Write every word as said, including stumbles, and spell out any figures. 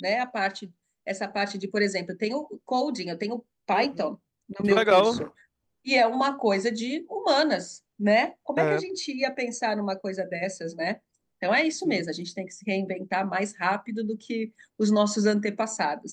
né? A parte, essa parte de, por exemplo, eu tenho coding, eu tenho Python no meu Legal. curso. E é uma coisa de humanas, né? Como é, é que a gente ia pensar numa coisa dessas, né? Então é isso mesmo, a gente tem que se reinventar mais rápido do que os nossos antepassados.